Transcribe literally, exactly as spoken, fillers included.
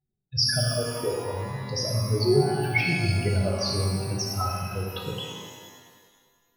Es kann auch vorkommen, dass eine Person in verschiedenen Generationen als Paten auftritt.